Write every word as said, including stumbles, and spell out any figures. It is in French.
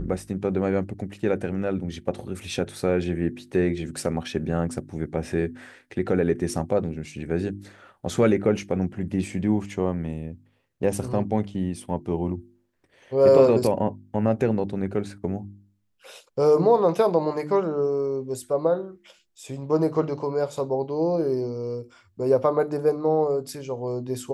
Bah, c'était une période de ma vie un peu compliquée, la terminale, donc j'ai pas trop réfléchi à tout ça. J'ai vu Epitech, j'ai vu que ça marchait bien, que ça pouvait passer, que l'école, elle était sympa, donc je me suis dit, vas-y. En soi, l'école, je suis pas non plus déçu de ouf, tu vois, mais il y a certains Mhm. points qui sont un peu relous. Ouais, Et toi, ouais, dans bah, ton- en, en interne dans ton école, c'est comment? Euh, moi, en interne, dans mon école, euh, bah, c'est pas mal. C'est une bonne école de commerce à Bordeaux et euh, bah, il y a pas mal d'événements, euh, tu sais, genre euh, des soirées.